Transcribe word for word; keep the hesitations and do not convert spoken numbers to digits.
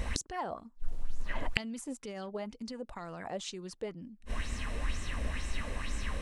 spell. And Missus Dale went into the parlour as she was bidden.